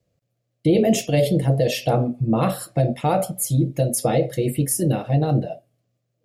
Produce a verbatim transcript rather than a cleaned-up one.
Dementsprechend hat der Stamm -mach beim Partizip dann zwei Präfixe nacheinander.